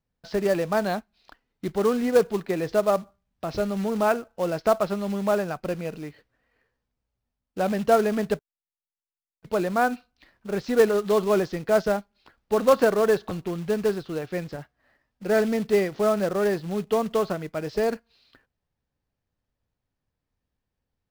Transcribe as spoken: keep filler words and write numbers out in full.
serie alemana y por un Liverpool que le estaba pasando muy mal o la está pasando muy mal en la Premier League. Lamentablemente el equipo alemán recibe los dos goles en casa por dos errores contundentes de su defensa. Realmente fueron errores muy tontos a mi parecer.